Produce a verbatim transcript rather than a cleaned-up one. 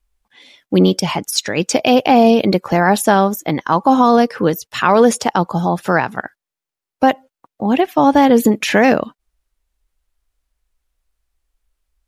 We need to head straight to A A and declare ourselves an alcoholic who is powerless to alcohol forever. But what if all that isn't true?